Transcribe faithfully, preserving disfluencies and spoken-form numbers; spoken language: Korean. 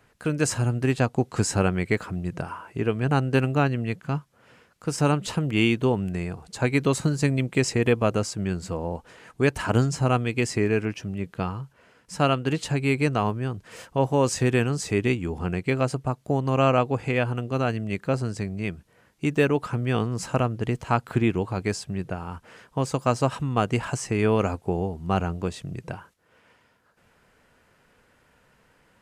그런데 사람들이 자꾸 그 사람에게 갑니다. 이러면 안 되는 거 아닙니까? 그 사람 참 예의도 없네요. 자기도 선생님께 세례 받았으면서 왜 다른 사람에게 세례를 줍니까? 사람들이 자기에게 나오면 어허 세례는 세례 요한에게 가서 받고 오너라 라고 해야 하는 것 아닙니까 선생님? 이대로 가면 사람들이 다 그리로 가겠습니다. 어서 가서 한마디 하세요 라고 말한 것입니다.